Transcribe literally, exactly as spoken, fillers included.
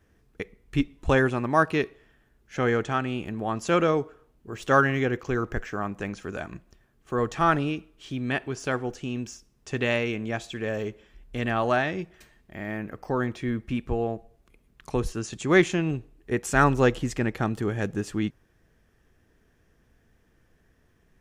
P- players on the market, Shohei Ohtani and Juan Soto, we're starting to get a clearer picture on things for them. For Ohtani, he met with several teams today and yesterday in L A, and according to people close to the situation, it sounds like he's going to come to a head this week.